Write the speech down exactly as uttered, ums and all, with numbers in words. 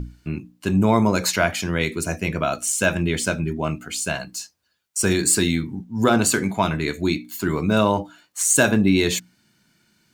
the normal extraction rate was, I think, about seventy or seventy-one percent. So, so you run a certain quantity of wheat through a mill, seventy-ish